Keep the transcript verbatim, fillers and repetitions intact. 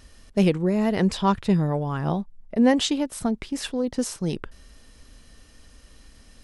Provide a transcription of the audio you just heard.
They had read and talked to her a while, and then she had sunk peacefully to sleep.